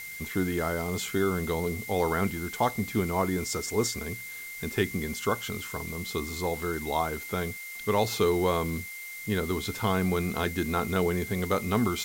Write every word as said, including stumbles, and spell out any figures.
through the ionosphere and going all around you. They're talking to an audience that's listening and taking instructions from them. So this is all very live thing. But also, um, you know, there was a time when I did not know anything about numbers